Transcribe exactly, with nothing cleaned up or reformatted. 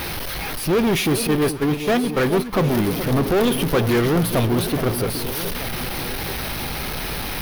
Следующая серия совещаний пройдет в Кабуле, и мы полностью поддерживаем Стамбульский процесс.